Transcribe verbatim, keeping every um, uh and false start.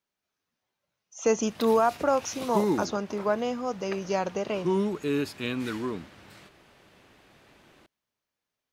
Se sitúa próximo Who? a su antiguo anejo de Villar de Rey. Who is in the room?